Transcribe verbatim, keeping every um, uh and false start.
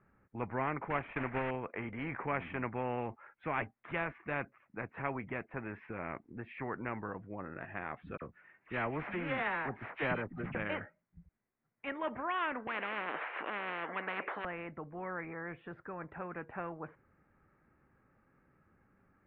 LeBron questionable, A D questionable. So I guess that's that's how we get to this uh, this short number of one and a half. So yeah, we'll see yeah. what the status is there. It, and LeBron went off uh, when they played the Warriors, just going toe to toe with